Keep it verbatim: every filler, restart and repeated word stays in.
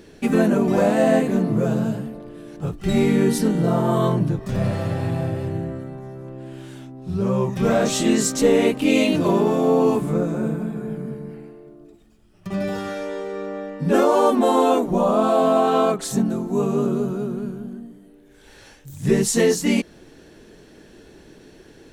Even a wagon rut appears along the path. Low brush is taking over. No more walks in the woods. This is the